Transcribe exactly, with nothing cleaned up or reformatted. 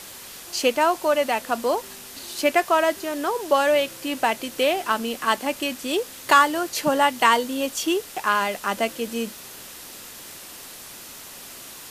সেটাও করে দেখাবো। সেটা করার জন্য বড় একটি বাটিতে আমি আধা কেজি কালো ছোলার ডাল নিয়েছি আর আধা কেজি